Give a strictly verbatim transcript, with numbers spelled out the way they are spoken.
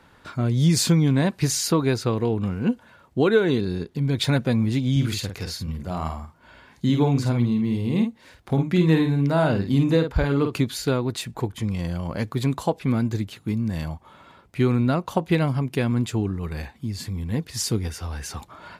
아, 이승윤의 빗속에서로 오늘 월요일 인백션의 백뮤직 이 부 시작했습니다. 이공삼이 님이 봄비 내리는 날 인대파열로 깁스하고 집콕 중이에요. 애꿎은 커피만 들이키고 있네요. 비 오는 날 커피랑 함께하면 좋을 노래 이승윤의 빗속에서 해서